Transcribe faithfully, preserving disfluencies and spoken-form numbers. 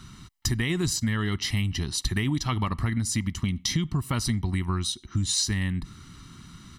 Today, the scenario changes. Today, we talk about a pregnancy between two professing believers who sinned.